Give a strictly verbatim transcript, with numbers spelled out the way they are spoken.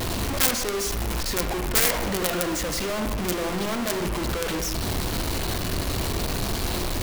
Entonces se ocupó de la organización de la Unión de Agricultores.